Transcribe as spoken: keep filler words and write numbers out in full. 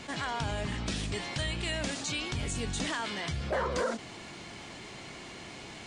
You think you're a genius, you drive me.